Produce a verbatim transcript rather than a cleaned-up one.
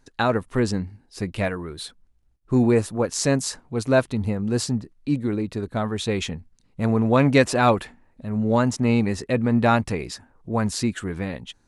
out of prison," said Caderousse, who with what sense was left in him listened eagerly to the conversation. "And when one gets out, and one's name is Edmond Dantès, one seeks revenge."